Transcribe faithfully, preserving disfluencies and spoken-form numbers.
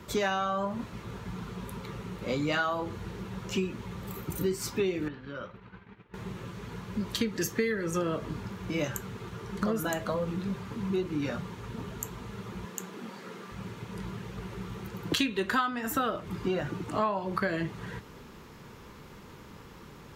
Ciao. And y'all keep the spirits up. Keep the spirits up. Yeah. Come What's back on the video. Keep the comments up? Yeah. Oh, okay.